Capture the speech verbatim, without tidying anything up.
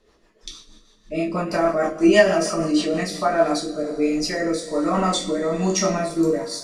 En contrapartida, las condiciones para la supervivencia de los colonos fueron mucho más duras.